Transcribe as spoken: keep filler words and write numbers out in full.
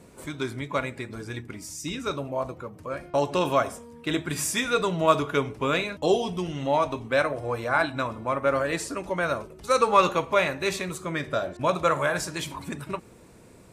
Battlefield dois mil e quarenta e dois, ele precisa de um modo campanha? Faltou voz. Que ele precisa de um modo campanha ou de um modo Battle Royale. Não, no modo Battle Royale isso não comenta não. Precisa de um modo campanha? Deixa aí nos comentários. Modo Battle Royale você deixa pra comentar no...